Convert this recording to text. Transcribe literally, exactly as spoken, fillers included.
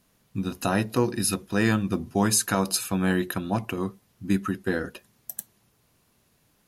The title is a play on the Boy Scouts of America motto, Be Prepared.